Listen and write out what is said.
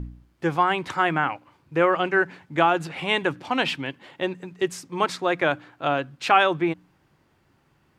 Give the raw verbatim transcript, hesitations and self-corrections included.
divine timeout. They were under God's hand of punishment, and it's much like a, a child being